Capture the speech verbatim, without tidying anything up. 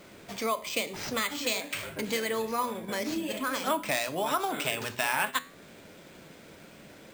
drop shit and smash shit and do it all wrong most of the time. Okay, well, I'm okay with that.